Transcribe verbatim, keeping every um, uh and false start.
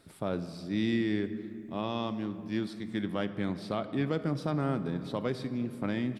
fazer, ah, meu Deus, o que, que ele vai pensar? Ele vai pensar nada, ele só vai seguir em frente